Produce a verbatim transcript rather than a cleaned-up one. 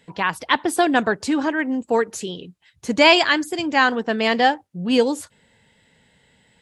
Podcast episode number two hundred fourteen. Today, I'm sitting down with Amanda Wheels